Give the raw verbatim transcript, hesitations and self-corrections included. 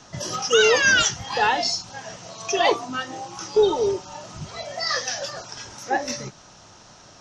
stroke dash stroke. Cool.